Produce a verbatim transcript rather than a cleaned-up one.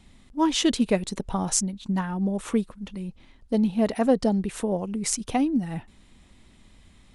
Why should he go to the parsonage now more frequently than he had ever done before Lucy came there?